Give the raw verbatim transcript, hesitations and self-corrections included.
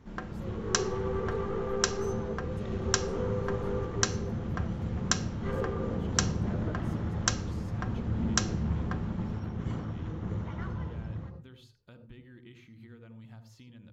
There's a bigger issue here than we have seen in the